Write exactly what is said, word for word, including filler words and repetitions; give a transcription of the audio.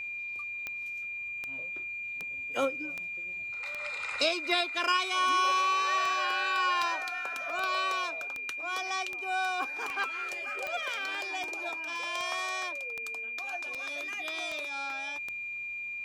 Oh, A J Karaya! Wow! Walang joke! Walang joke ka!